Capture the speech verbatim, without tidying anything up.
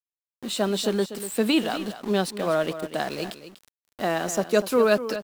känner sig lite förvirrad, om jag ska vara riktigt ärlig. Så att jag tror att